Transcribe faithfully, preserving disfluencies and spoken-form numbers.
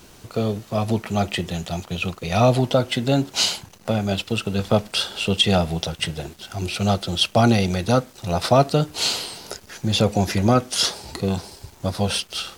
că a avut un accident. Am crezut că ea a avut accident, după aia mi-a spus că de fapt soția a avut accident. Am sunat în Spania imediat, la fată, și mi s-a confirmat că a fost